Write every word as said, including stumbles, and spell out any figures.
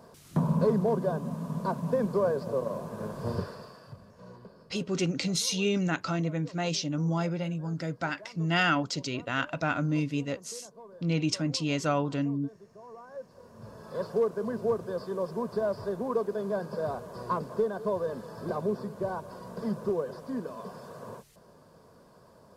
Hey, Morgan, atento a esto. People didn't consume that kind of information, and why would anyone go back now to do that about a movie that's nearly twenty years old? And es fuerte, muy fuerte. Si lo escuchas, seguro que te engancha. Antena Joven, la música y tu estilo.